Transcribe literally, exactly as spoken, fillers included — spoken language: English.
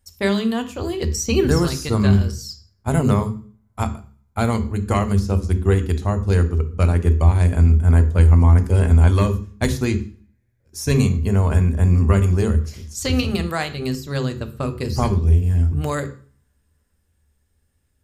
fairly naturally? It seems there was like some, it does. I don't know. I I don't regard myself as a great guitar player, but, but I get by, and, and I play harmonica, and I love actually singing, you know, and, and writing lyrics. It's, singing and writing is really the focus. Probably, yeah. More